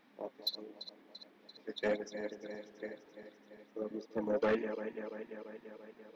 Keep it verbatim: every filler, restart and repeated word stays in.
mobile